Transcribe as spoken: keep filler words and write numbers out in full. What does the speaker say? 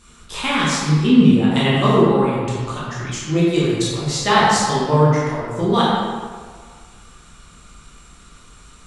Caste in India and in other Oriental countries regulates by status a large part of the life.